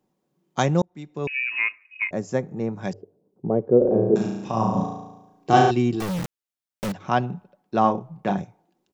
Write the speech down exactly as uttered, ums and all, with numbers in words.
I know people exact name has Michael Anthony Palmer, Tan Lee Leng, and Han Lao Da.